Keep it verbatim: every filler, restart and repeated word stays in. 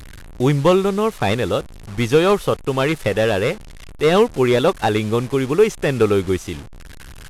উইম্বলডনৰ ফাইনেলত বিজয়ৰ শ্বটটো মাৰি ফেডেৰাৰে তেওঁৰ পৰিয়ালক আলিঙ্গন কৰিবলৈ ষ্টেণ্ডলৈ গৈছিল।